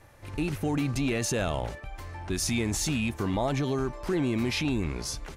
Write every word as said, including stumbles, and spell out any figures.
eight forty D S L, the C N C for modular premium machines,